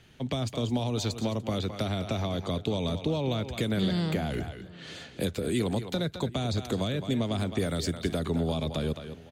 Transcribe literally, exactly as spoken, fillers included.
Päästäisiin mahdollisesti varpaiset tähän ja tähän aikaan tuolla ja tuolla, että kenelle mm. käy. Että ilmoitteletko, pääsetkö vai et, niin mä vähän tiedän sit pitääkö mun varata jotain.